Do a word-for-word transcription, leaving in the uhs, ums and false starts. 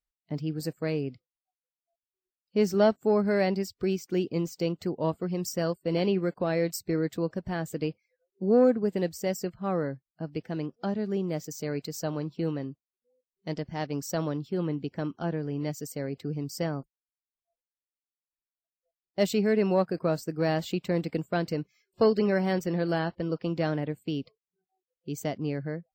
and he was afraid. His love for her and his priestly instinct to offer himself in any required spiritual capacity warred with an obsessive horror of becoming utterly necessary to someone human, and of having someone human become utterly necessary to himself. As she heard him walk across the grass, she turned to confront him, folding her hands in her lap and looking down at her feet. He sat near her,